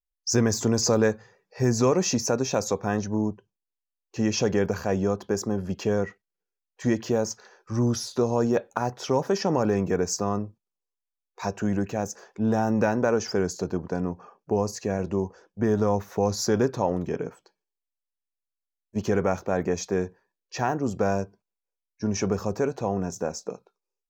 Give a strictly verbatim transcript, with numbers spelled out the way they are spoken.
زمستون سال هزار و ششصد و شصت و پنج بود که یه شاگرد خیاط به اسم ویکر توی یکی از روستاهای اطراف شمال انگلستان پتویی رو که از لندن براش فرستاده بودن و باز کرد و بلا فاصله طاعون گرفت. ویکر بخت برگشته چند روز بعد جونشو به خاطر طاعون از دست داد.